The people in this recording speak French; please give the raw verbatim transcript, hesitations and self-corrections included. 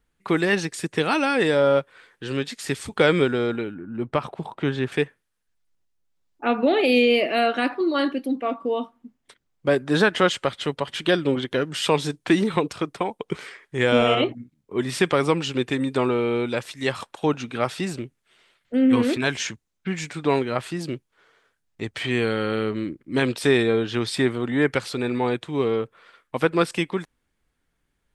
collège, et cetera là, et euh, je me dis que c'est fou quand même le, le, le parcours que j'ai fait. Ah bon? Et euh, raconte-moi un peu ton parcours. Bah déjà, tu vois, je suis parti au Portugal, donc j'ai quand même changé de pays entre-temps. Et euh, Ouais. au lycée, par exemple, je m'étais mis dans le, la filière pro du graphisme, et au Mhm. final, je suis plus du tout dans le graphisme. Et puis, euh, même, tu sais, euh, j'ai aussi évolué personnellement et tout. euh. En fait, moi, ce qui est cool,